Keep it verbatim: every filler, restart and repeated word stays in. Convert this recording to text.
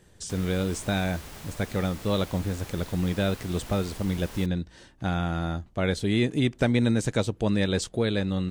En realidad está, está quebrando toda la confianza que la comunidad, que los padres de familia tienen uh, para eso. Y, y también en este caso pone a la escuela en un,